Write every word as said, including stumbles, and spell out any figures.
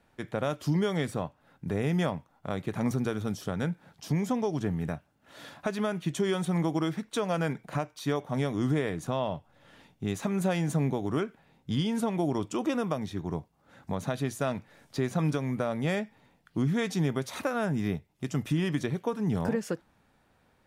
따라 두 명에서 네 명 이렇게 당선자를 선출하는 중선거구제입니다. 하지만 기초의원 선거구를 획정하는 각 지역 광역의회에서 이 삼, 사인 선거구를 이인 선거구로 쪼개는 방식으로 뭐 사실상 제삼 정당의 의회 진입을 차단하는 일이 좀 비일비재했거든요. 그래서